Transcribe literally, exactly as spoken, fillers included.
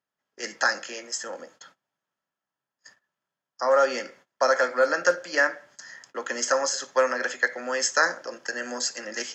el tanque en este momento. Ahora bien, para calcular la entalpía, lo que necesitamos es ocupar una gráfica como esta, donde tenemos en el eje